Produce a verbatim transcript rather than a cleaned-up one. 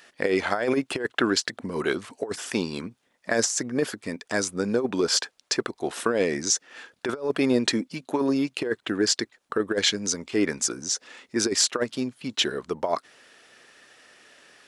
a highly characteristic motive or theme, as significant as the noblest typical phrase, developing into equally characteristic progressions and cadences, is a striking feature of the Bach.